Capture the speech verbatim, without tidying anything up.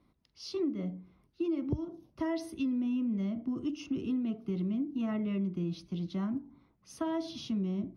Şimdi yine bu ters ilmeğimle bu üçlü ilmeklerimin yerlerini değiştireceğim. Sağ şişimi